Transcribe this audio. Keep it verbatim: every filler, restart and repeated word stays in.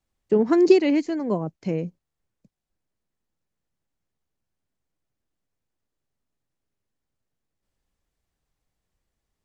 좀 환기를 해주는 것 같아.